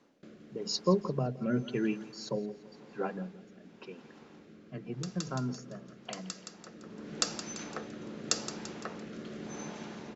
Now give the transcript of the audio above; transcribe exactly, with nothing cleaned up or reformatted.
They spoke about Mercury, Sol, Dragon, and King, and he didn't understand anything.